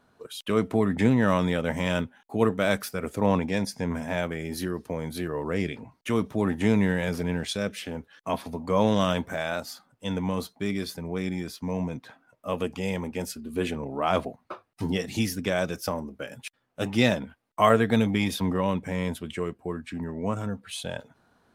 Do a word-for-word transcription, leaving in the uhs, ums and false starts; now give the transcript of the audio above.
Joey Porter Junior, on the other hand, quarterbacks that are thrown against him have a zero point oh rating. Joey Porter Junior has an interception off of a goal line pass in the most biggest and weightiest moment of a game against a divisional rival. And yet he's the guy that's on the bench. Again, are there going to be some growing pains with Joey Porter Junior? one hundred percent.